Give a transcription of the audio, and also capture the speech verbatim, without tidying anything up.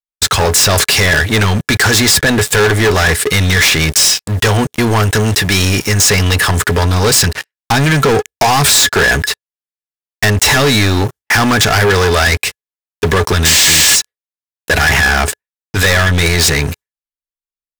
It's called self-care. You know, because you spend a third of your life in your sheets, don't you want them to be insanely comfortable? Now listen, I'm going to go off script and tell you how much I really like the Brooklinen sheets that I have. They are amazing.